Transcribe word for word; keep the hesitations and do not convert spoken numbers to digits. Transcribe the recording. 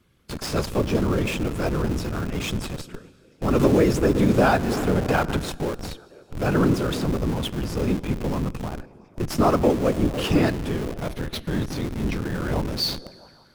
successful generation of veterans in our nation's history. One of the ways they do that is through adaptive sports. Veterans are some of the most resilient people on the planet. It's not about what you can't do after experiencing injury or illness.